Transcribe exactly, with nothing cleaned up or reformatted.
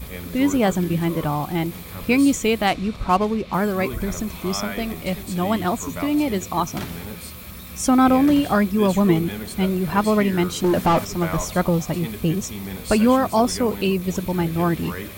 enthusiasm behind it all, and hearing you say that you probably are the right person to do something if no one else is doing it is awesome. So not only are you a woman, and you have already mentioned about some of the struggles that you face, but you're also a visible minority,